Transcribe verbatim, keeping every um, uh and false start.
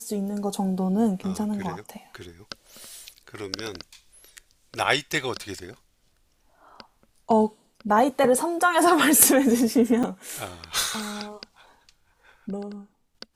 수 있는 거 정도는 괜찮은 아, 것 같아요. 그래요? 그러면 나이대가 어떻게 돼요? 어, 나이대를 선정해서 말씀해 주시면 아. 어, 너